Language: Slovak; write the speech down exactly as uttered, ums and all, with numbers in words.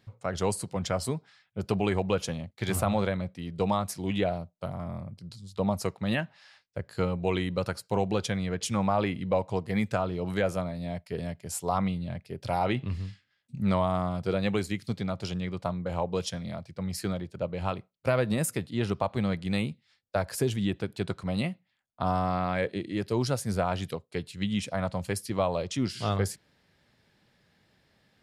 fakt, že odstupom času, že to boli ich oblečenie. Keďže uh-huh. samozrejme tí domáci ľudia tá, tí z domáceho kmeňa, tak boli iba tak sporo oblečení, väčšinou mali iba okolo genitálií obviazané nejaké, nejaké slamy, nejaké trávy. Uh-huh. No a teda neboli zvyknutí na to, že niekto tam beha oblečený a títo misionári teda behali. Práve dnes, keď ideš do Papui Novej Guinei, tak chceš vidieť tieto kmene a je to úžasný zážitok, keď vidíš aj na tom festivale, či už festival